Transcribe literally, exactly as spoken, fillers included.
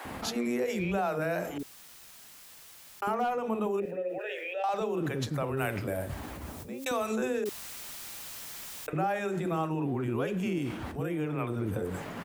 ஆட்சியிலேயே இல்லாத நாடாளுமன்ற உறுப்பினர் கூட இல்லாத ஒரு கட்சி தமிழ்நாட்டில் நீங்க வந்து ரெண்டாயிரத்தி நானூறு கோடி ரூபாய்க்கு முறைகேடு நடந்திருக்காரு.